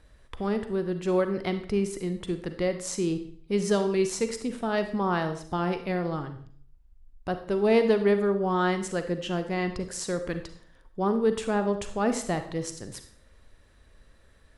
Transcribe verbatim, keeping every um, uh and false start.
point where the Jordan empties into the Dead Sea is only sixty-five miles by airline. But the way the river winds like a gigantic serpent, one would travel twice that distance.